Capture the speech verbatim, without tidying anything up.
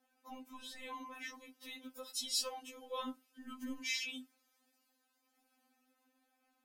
Composé en majorité de partisans du roi, le Blanchi.